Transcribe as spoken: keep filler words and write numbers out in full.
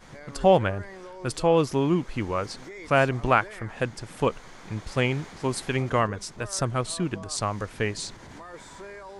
A tall man, as tall as Leloup he was, clad in black from head to foot, in plain, close-fitting garments that somehow suited the somber face.